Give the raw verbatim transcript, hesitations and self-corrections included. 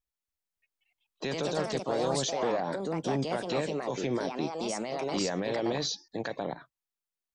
Té tot el que podeu esperar d'un paquet ofimàtic i, a més a més, en català.